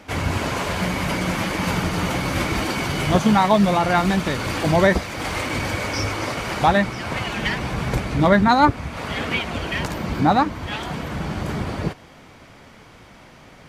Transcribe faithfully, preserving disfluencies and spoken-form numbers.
No es una góndola realmente, como ves. ¿Vale? ¿No ves nada? ¿Nada?